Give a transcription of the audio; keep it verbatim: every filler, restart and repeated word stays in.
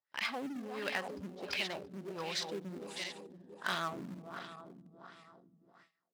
How do you, as a teacher, connect with your students? Um,